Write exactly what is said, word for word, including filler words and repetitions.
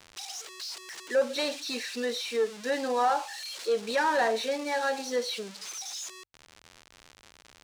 L'objectif, monsieur Benoît, est bien la généralisation.